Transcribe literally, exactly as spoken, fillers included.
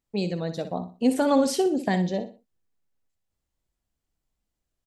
miydim acaba? İnsan alışır mı sence?